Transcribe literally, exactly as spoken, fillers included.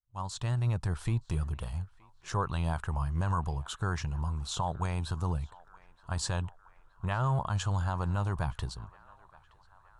While standing at their feet the other day, shortly after my memorable excursion among the salt waves of the lake, I said, "Now I shall have another baptism."